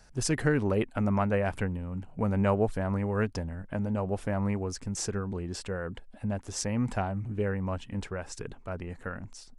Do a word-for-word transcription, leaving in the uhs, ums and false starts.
This occurred late on the Monday afternoon when the Noble family were at dinner, and the Noble family was considerably disturbed, and at the same time very much interested by the occurrence.